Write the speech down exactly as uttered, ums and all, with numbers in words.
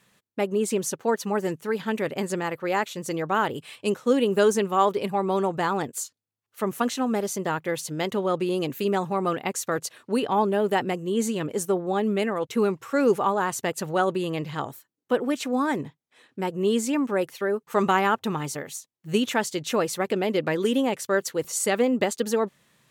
Magnesium supports more than three hundred enzymatic reactions in your body, including those involved in hormonal balance. From functional medicine doctors to mental well-being and female hormone experts, we all know that magnesium is the one mineral to improve all aspects of well-being and health. But which one? Magnesium Breakthrough from Bioptimizers, the trusted choice recommended by leading experts with seven best-absorbed